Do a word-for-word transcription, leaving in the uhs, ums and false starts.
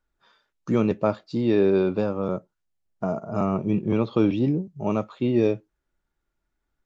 Puis on est parti euh, vers euh, un- un- une, une autre ville. On a pris euh,